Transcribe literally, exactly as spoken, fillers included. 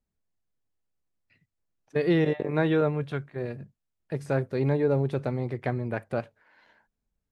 Sí, y no ayuda mucho que, exacto, y no ayuda mucho también que cambien de actor.